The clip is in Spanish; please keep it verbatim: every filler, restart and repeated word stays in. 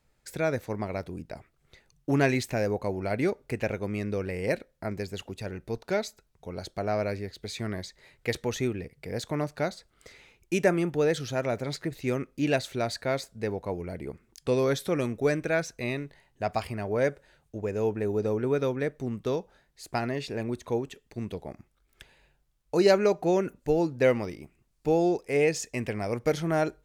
extra de forma gratuita. Una lista de vocabulario que te recomiendo leer antes de escuchar el podcast, con las palabras y expresiones que es posible que desconozcas, y también puedes usar la transcripción y las flashcards de vocabulario. Todo esto lo encuentras en la página web doble u doble u doble u punto spanish language coach punto com. Hoy hablo con Paul Dermody. Paul es entrenador personal